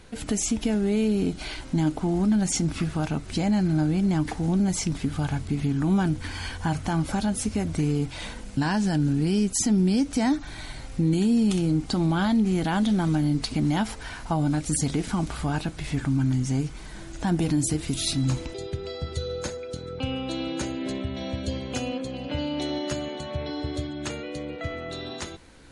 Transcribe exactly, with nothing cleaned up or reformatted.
efitra sika hoe ny ankohonana sy ny fivoaram-piainana na hoe ny ankohonana sy ny fivoaram-pivelomana ary tamin'ny farantsika dia laza ny hoe tsy mety a ny mitomany randrana manendrika ny hafa ao anatin'izay le fampivoaram-pivelomana izay tamberin'izay Virginie.